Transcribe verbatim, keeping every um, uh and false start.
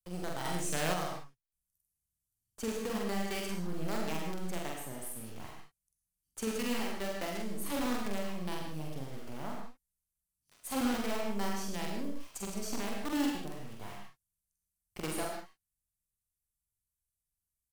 경우가 많이 있어요. 제주도문화재 전문위원 양용자 박사였습니다. 제주를 만들었다는 설문대의 할망 이야기였는데요. 설문대의 할망 신화는 제주 신화의 뿌리이기도 합니다. 그래서